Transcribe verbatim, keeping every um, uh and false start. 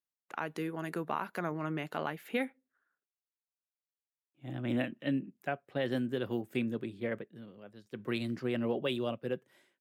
I do want to go back and I want to make a life here. Yeah, I mean, and, and that plays into the whole theme that we hear about, you know, whether it's the brain drain or what way you want to put it.